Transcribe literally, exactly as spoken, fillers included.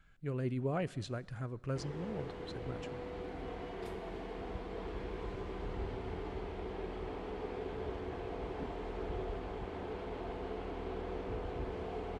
Your lady wife is like to have a pleasant lord, said Matcham.